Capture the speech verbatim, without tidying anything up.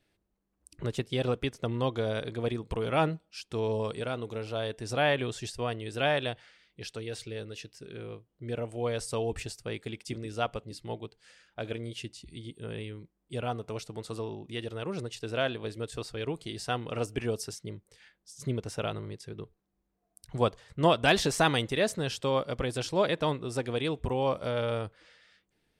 Значит, Яир Лапид там много говорил про Иран, что Иран угрожает Израилю, существованию Израиля, и что если, значит, мировое сообщество и коллективный Запад не смогут ограничить Иран от того, чтобы он создал ядерное оружие, значит, Израиль возьмет все в свои руки и сам разберется с ним. С ним это с Ираном имеется в виду. Вот. Но дальше самое интересное, что произошло, это он заговорил про...